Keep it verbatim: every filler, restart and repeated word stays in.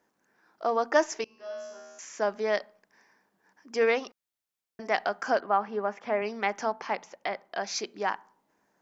A worker's fingers were severed during that occurred while he was carrying metal pipes at a shipyard.